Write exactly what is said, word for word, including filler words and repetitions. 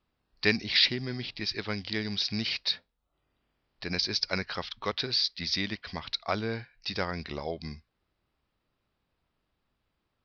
Denn ich schäme mich des Evangeliums nicht, denn es ist eine Kraft Gottes, die selig macht alle, die daran glauben.